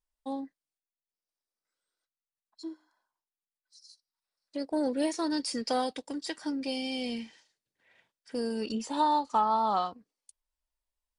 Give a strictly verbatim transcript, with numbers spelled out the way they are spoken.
어 그리고 우리 회사는 진짜 또 끔찍한 게 그 이사가